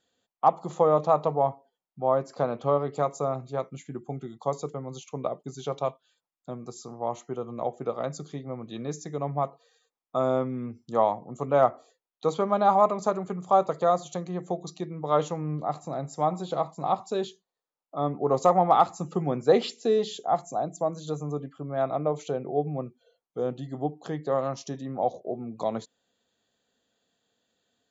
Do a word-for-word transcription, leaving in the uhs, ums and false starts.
abgefeuert hat, aber war jetzt keine teure Kerze. Die hat nicht viele Punkte gekostet, wenn man sich drunter abgesichert hat. Ähm, das war später dann auch wieder reinzukriegen, wenn man die nächste genommen hat. Ähm, ja, und von daher, das wäre meine Erwartungshaltung für den Freitag. Ja, also ich denke, hier Fokus geht im Bereich um achtzehn einundzwanzig, achtzehn achtzig ähm, oder sagen wir mal achtzehn fünfundsechzig, achtzehn einundzwanzig, das sind so die primären Anlaufstellen oben, und wenn er die gewuppt kriegt, dann steht ihm auch oben gar nichts.